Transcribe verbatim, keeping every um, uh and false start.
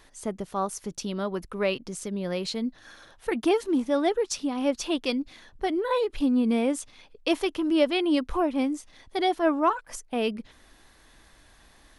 said the false Fatima with great dissimulation. "Forgive me the liberty I have taken, but my opinion is, if it can be of any importance, that if a roc's egg